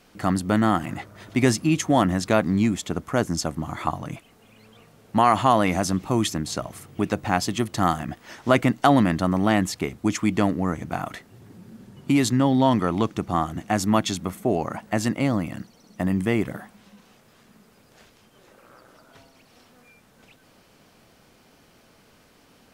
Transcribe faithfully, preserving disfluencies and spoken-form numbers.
becomes benign, because each one has gotten used to the presence of Marhali. Marhali has imposed himself, with the passage of time, like an element on the landscape which we don't worry about. He is no longer looked upon as much as before as an alien, an invader.